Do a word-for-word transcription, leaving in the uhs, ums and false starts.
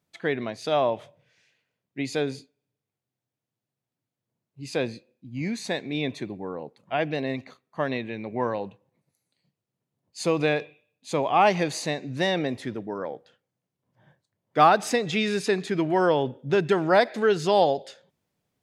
consecrated myself. But he says, he says, you sent me into the world. I've been incarnated in the world. So that, so I have sent them into the world. God sent Jesus into the world. The direct result